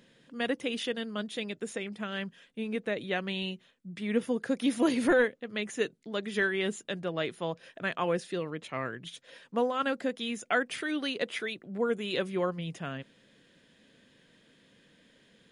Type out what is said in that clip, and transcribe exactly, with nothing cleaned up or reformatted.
meditation and munching at the same time. You can get that yummy, beautiful cookie flavor. It makes it luxurious and delightful, and I always feel recharged. Milano cookies are truly a treat worthy of your me time.